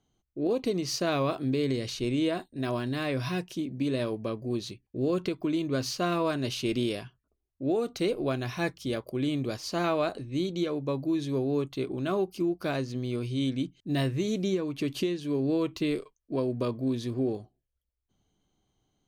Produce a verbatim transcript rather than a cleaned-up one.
Wote ni sawa mbele ya sheria na wanayo haki bila ya ubaguzi. Wote kulindwa sawa na sheria. Wote wana haki ya kulindwa sawa dhidi ya ubaguzi wowote unaokiuka azimio hili na dhidi ya uchochezi wowote wa ubaguzi huo.